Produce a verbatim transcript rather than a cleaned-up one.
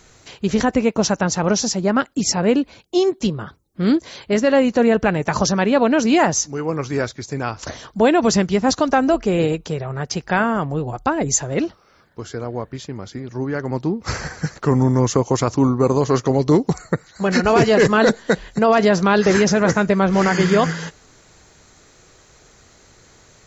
Y fíjate qué cosa tan sabrosa, se llama Isabel Íntima. ¿Mm? Es de la editorial Planeta. José María, buenos días. Muy buenos días, Cristina. Bueno, pues empiezas contando que, que era una chica muy guapa, Isabel. Pues era guapísima, sí, rubia como tú, con unos ojos azul verdosos como tú. Bueno, no vayas mal, no vayas mal, debía ser bastante más mona que yo.